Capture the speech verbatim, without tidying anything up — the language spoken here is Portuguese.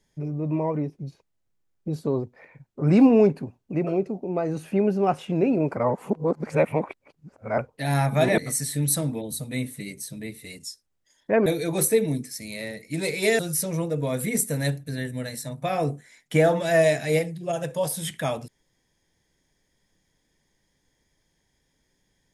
do, do Maurício de de Souza. Li muito, li muito, mas os filmes não assisti nenhum, cara. Vou precisar falar. Ah, vale a pena. Esses filmes são bons, são bem feitos, são bem feitos. É, Eu, eu gostei muito, assim. É, e, le- e é de São João da Boa Vista, né? Apesar de morar em São Paulo, que é uma. É, aí ali do lado é Poços de Caldas.